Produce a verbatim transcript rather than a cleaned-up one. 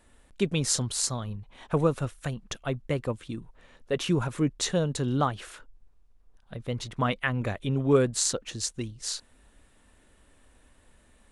Give me some sign, however faint, I beg of you, that you have returned to life." I vented my anger in words such as these.